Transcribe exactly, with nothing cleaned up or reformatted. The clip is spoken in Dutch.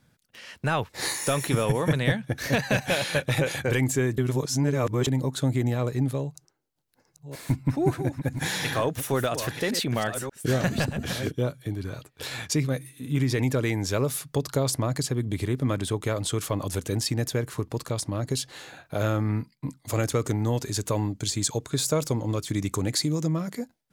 Nou, dankjewel hoor, meneer. Brengt uh, de uitzending ook zo'n geniale inval? Oeh, ik hoop voor de advertentiemarkt. Ja, ja, inderdaad. Zeg maar, jullie zijn niet alleen zelf podcastmakers, heb ik begrepen, maar dus ook ja, een soort van advertentienetwerk voor podcastmakers. Um, vanuit welke nood is het dan precies opgestart? Om, omdat jullie die connectie wilden maken?